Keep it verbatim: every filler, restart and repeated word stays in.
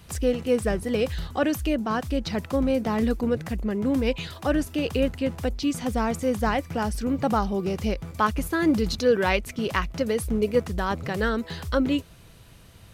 Scale के ज़लज़ले और उसके बाद के झटकों में दारुल हुकूमत काठमांडू में और उसके इर्द गिर्द पच्चीस हजार से ज़ायद क्लासरूम तबाह हो गए थे। पाकिस्तान डिजिटल राइट्स की एक्टिविस्ट निगत दाद का नाम अमरीका